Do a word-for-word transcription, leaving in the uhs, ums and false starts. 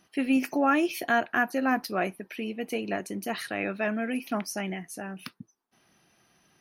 Fe fydd gwaith ar adeiladwaith y prif adeilad yn dechrau o fewn yr wythnosau nesaf.